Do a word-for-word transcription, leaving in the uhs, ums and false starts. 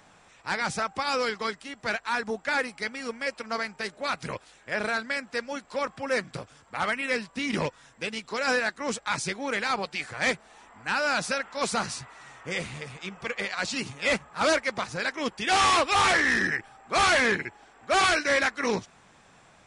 Agazapado el goalkeeper Al-Bukhari, que mide un metro noventa y cuatro. Es realmente muy corpulento. Va a venir el tiro de Nicolás de la Cruz. Asegúrela, Botija, ¿eh? Nada de hacer cosas eh, eh, allí, ¿eh? A ver qué pasa. De la Cruz tiró. ¡Gol! ¡Gol! ¡Gol de la Cruz!